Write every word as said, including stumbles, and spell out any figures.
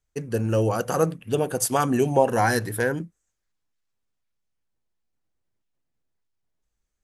جدا، لو اتعرضت قدامك هتسمعها مليون مرة عادي، فاهم؟